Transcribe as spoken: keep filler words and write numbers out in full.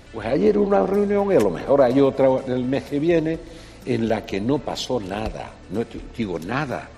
Pues ayer una reunión, a lo mejor hay otra el mes que viene, en la que no pasó nada, no digo nada.